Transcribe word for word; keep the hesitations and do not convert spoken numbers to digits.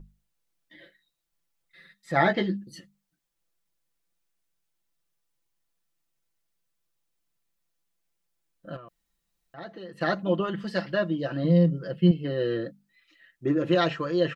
ساعات ال... ساعات ساعات موضوع الفسح ده بي- يعني ايه بيبقى فيه بيبقى فيه عشوائية